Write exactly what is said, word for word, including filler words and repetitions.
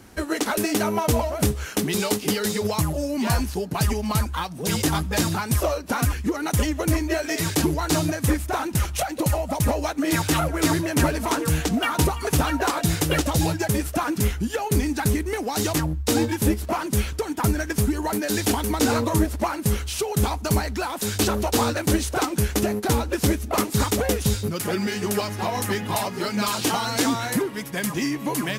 Lyrically I'm above. Me no care you are woman, superhuman. Have we have them consultant? You are not even in their league. You are non-existent. Trying to overpower me, I will remain relevant. Now drop me standard. Better hold your distance. Yo ninja kid, me why you need the six pants? Don't turn in the square and the elephant man I go response. Shoot off the my glass, shut up all them fish tank. Take all the Swiss banks, capiche? No tell me you are star because you're not trying. Lyrics them diva make